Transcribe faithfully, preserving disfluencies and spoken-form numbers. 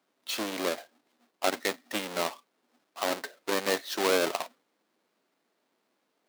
Chile, Argentina, and Venezuela.